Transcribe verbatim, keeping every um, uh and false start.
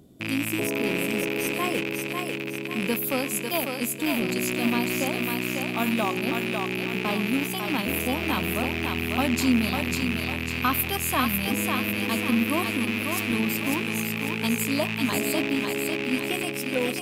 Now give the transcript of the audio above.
Easy squeeze. Slide, slide, slide. The first step the first is to register myself, myself or log in, or log in by using my phone number or Gmail. Or Gmail. After signing in, I can go to Explore Schools and select my city. We can explore